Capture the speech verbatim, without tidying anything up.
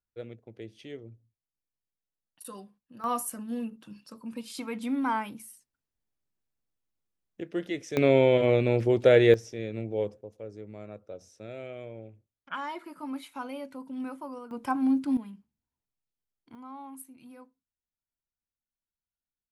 Ela é muito competitiva? Sou. Nossa, muito. Sou competitiva demais. E por que que você não, não voltaria, você não volta pra fazer uma natação? Ai, porque como eu te falei, eu tô com o meu fôlego tá muito ruim. Nossa, e eu